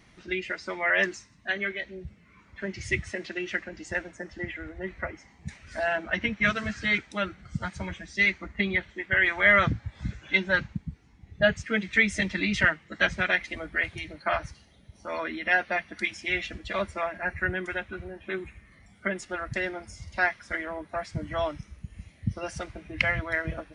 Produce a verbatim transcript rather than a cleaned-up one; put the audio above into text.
litre somewhere else, and you're getting twenty-six centilitre, twenty-seven centilitre of milk price. Um, I think the other mistake, well, it's not so much a mistake, but thing you have to be very aware of is that that's twenty-three centilitre, but that's not actually my break-even cost. So you'd add back depreciation, but you also have to remember that doesn't include principal repayments, tax, or your own personal drawings. So that's something to be very wary of.